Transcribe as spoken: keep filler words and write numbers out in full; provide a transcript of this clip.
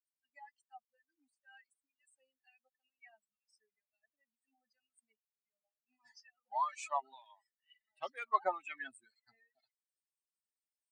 Rüya kitaplarının müsteharisiydi Sayın Erbakan'ın yazdığını söylüyorlardı ve bizim hocamız meşhur diyorlardı. Maşallah. Maşallah. Tabii Erbakan hocam yazıyor. Evet.